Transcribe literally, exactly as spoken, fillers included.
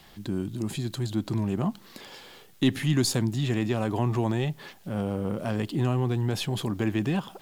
de, de l'Office de tourisme de Thonon-les-Bains. Et puis le samedi, j'allais dire la grande journée, euh, avec énormément d'animations sur le Belvédère,